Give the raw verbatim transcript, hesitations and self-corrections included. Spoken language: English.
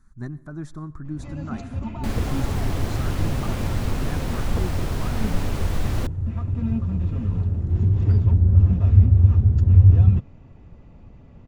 Then Featherstone produced a knife, which was used to make Sergeant Huck, and after a crucial